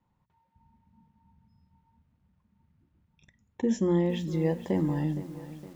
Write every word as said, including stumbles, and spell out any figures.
Ты знаешь, девятое мая.